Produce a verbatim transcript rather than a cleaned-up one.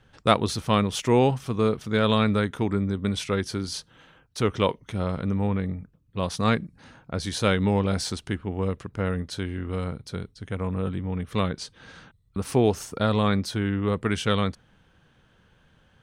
That was the final straw for the for the airline. They called in the administrators two o'clock uh, in the morning last night, as you say, more or less as people were preparing to uh, to, to get on early morning flights. The fourth airline to uh, British Airlines.